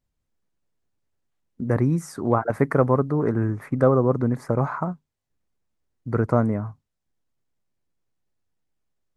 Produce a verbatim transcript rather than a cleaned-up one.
باريس. وعلى فكرة برضو ال... في دولة برضو نفسي اروحها، بريطانيا.